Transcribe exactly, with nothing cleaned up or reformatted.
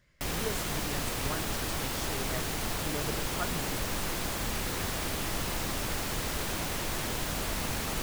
We as civilians want to just make sure that, you know, the department